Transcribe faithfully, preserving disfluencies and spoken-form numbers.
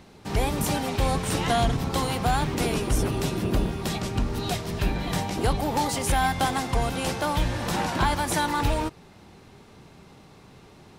Bensiinin tuoksu tarttui vaatteisiin. Joku huusi saatanan koditon, aivan sama mun.